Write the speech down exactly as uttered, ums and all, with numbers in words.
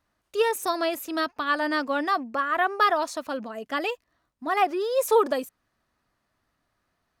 वित्तीय समयसीमा पालना गर्न बारम्बार असफल भएकाले मलाई रिस उठ्दैछ।